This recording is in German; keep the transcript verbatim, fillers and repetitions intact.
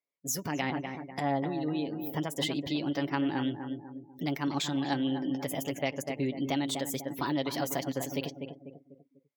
Super geil. Äh, Louis Louis, fantastische E P, und dann kam ähm, dann kam auch schon ähm, das Erstlingswerk, das Debüt Damage, das sich vor allem dadurch auszeichnet, dass es wirklich